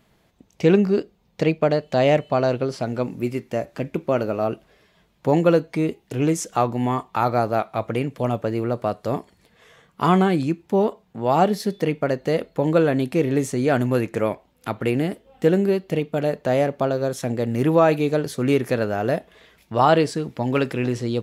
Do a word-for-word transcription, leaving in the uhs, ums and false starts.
தெலுங்கு திரைப்பட தயாரிப்பாளர்கள் சங்கம் விதித்த கட்டுப்பாடுகளால் பொங்கலுக்கு ரிலீஸ் ஆகுமா ஆகாதா அப்படின்னு போன பதிவில் பார்த்தோம். ஆனால் இப்போது வாரிசு திரைப்படத்தை பொங்கல் அன்னைக்கு ரிலீஸ் செய்ய அனுமதிக்கிறோம் அப்படின்னு தெலுங்கு திரைப்பட தயாரிப்பாளர்கள் சங்க நிர்வாகிகள் சொல்லியிருக்கிறதால வாரிசு பொங்கலுக்கு ரிலீஸ் செய்ய